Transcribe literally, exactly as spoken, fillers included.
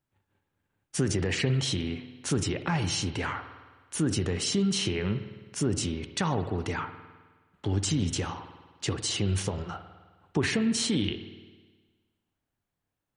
自己的身体自己爱惜点儿，自己的心情自己照顾点儿，不计较就轻松了，不生气